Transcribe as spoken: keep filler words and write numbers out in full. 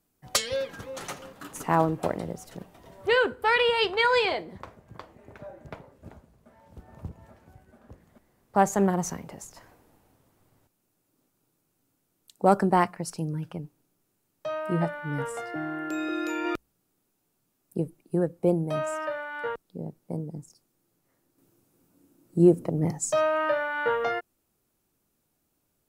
It's how important it is to me. Dude, thirty-eight million! Plus, I'm not a scientist. Welcome back, Christine Lakin. You have been missed. You've, you have been missed. You have been missed. You've been missed.